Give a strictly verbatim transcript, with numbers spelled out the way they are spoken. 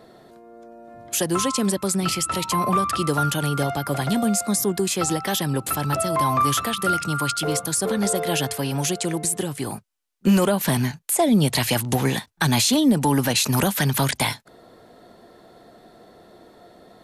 Przed użyciem zapoznaj się z treścią ulotki dołączonej do opakowania bądź skonsultuj się z lekarzem lub farmaceutą, gdyż każdy lek niewłaściwie stosowany zagraża Twojemu życiu lub zdrowiu. Nurofen. Celnie trafia w ból, a na silny ból weź Nurofen Forte.